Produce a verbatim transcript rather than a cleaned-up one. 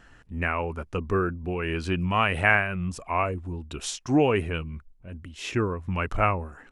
Now that the bird boy is in my hands, I will destroy him and be sure of my power.